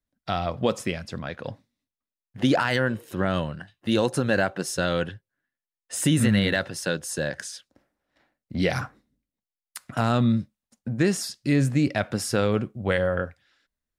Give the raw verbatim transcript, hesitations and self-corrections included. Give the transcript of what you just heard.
Uh, what's the answer, Michael? The Iron Throne, the ultimate episode, season mm. eight, episode six. Yeah. Um, this is the episode where